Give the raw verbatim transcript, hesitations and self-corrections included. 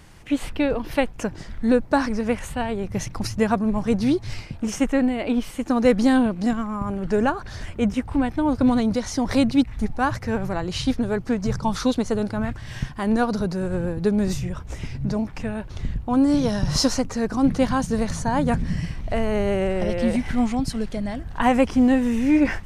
puisque en fait le parc de Versailles est considérablement réduit, il s'étendait, il s'étendait bien, bien au-delà, et du coup maintenant comme on a une version réduite du parc, euh, voilà, les chiffres ne veulent plus dire grand chose, mais ça donne quand même un ordre de, de mesure. Donc euh, on est euh, sur cette grande terrasse de Versailles. Euh, avec une vue plongeante sur le canal. Avec une vue